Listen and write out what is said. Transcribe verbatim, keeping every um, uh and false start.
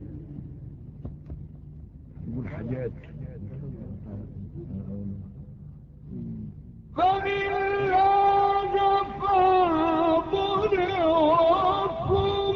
يقول حاجات فإن